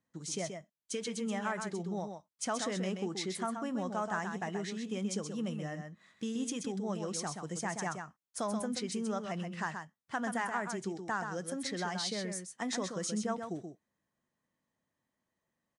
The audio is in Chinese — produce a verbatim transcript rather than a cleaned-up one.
主线。截至今年二季度末，桥水美股持仓规模高达 一百六十一点九亿美元，比一季度末有小幅的下降。从增持金额排名看，他们在二季度大额增持了 iShares、安硕和新标普。